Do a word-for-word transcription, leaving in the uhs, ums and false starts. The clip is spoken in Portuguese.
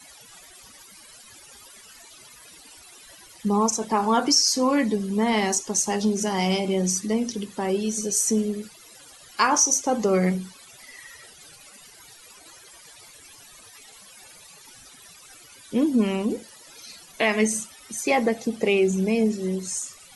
Nossa, tá um absurdo, né? As passagens aéreas dentro do país, assim, assustador. Uhum. É, mas se é daqui três meses.